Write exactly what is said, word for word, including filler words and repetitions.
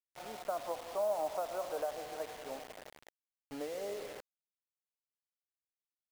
Juste important en faveur de la résurrection. Mais